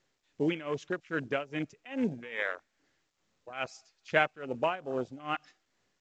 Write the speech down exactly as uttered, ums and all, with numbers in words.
But we know Scripture doesn't end there. The last chapter of the Bible is not